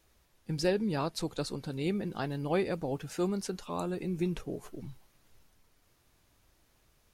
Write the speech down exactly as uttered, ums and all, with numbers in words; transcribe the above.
Im selben Jahr zog das Unternehmen in eine neu erbaute Firmenzentrale in Windhof um.